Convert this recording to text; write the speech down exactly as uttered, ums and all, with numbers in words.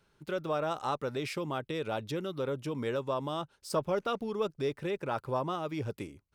તંત્ર દ્વારા આ પ્રદેશો માટે રાજ્યનો દરજ્જો મેળવવામાં સફળતાપૂર્વક દેખરેખ રાખવામાં આવી હતી.